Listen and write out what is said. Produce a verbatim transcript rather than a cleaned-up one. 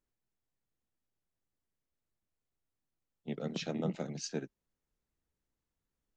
يبقى مش همام في أمستردام.